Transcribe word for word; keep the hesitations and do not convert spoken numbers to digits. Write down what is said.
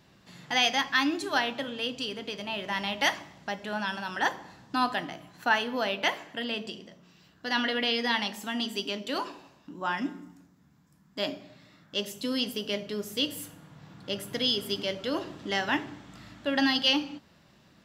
അതായത് അഞ്ചുമായിട്ട് റിലേറ്റ് ചെയ്തിട്ട് ഇതിനെ എഴുതാനായിട്ട് പറ്റുമെന്നാണ് നമ്മൾ നോക്കേണ്ടത്. ഫൈവുമായിട്ട് റിലേറ്റ് ചെയ്ത് അപ്പോൾ നമ്മളിവിടെ എഴുതുകയാണ് X one is equal to one, then X two is equal to six, X three is equal to eleven. ഇപ്പോൾ ഇവിടെ നോക്കിയേ